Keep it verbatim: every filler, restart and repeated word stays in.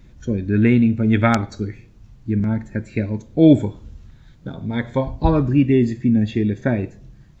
sorry, de lening van je vader terug. Je maakt het geld over. Nou, maak voor alle drie deze financiële feiten